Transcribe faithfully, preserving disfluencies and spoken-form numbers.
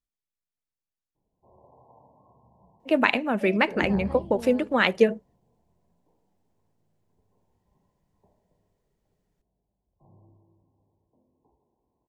Cái bản mà remake lại những của bộ phim nước ngoài chưa?